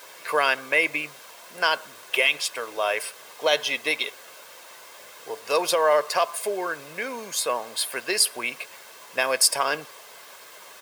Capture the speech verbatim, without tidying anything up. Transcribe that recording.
Crime maybe, not gangster life. Glad you dig it. Well, those are our top four new songs for this week. Now it's time